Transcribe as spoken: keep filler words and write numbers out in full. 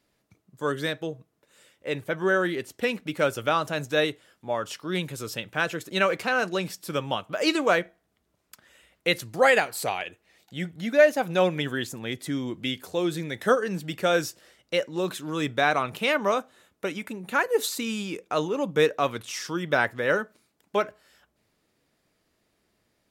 For example, in February, it's pink because of Valentine's Day. March, green because of Saint Patrick's Day. You know, it kind of links to the month. But either way, it's bright outside. You you guys have known me recently to be closing the curtains because it looks really bad on camera, but you can kind of see a little bit of a tree back there. But